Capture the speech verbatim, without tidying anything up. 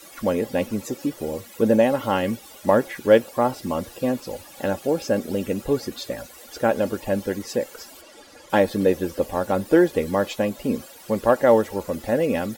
twentieth, nineteen sixty-four, with an Anaheim March Red Cross month cancel and a four cent Lincoln postage stamp, Scott number ten thirty-six. I assume they visited the park on Thursday, March nineteenth, when park hours were from ten a.m.